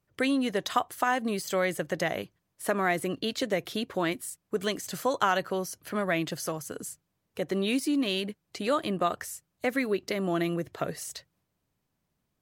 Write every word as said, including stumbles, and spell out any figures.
bringing you the top five news stories of the day, summarising each of their key points with links to full articles from a range of sources. Get the news you need to your inbox every weekday morning with Post.